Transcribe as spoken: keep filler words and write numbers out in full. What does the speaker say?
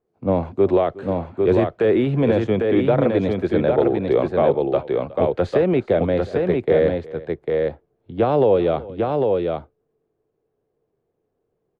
No, good luck. No, good ja luck. Sitten ihminen ja syntyy sitten darwinistisen evoluution kautta, kautta. Mutta se, mikä, mutta meistä, se, mikä tekee, meistä tekee jaloja, jaloja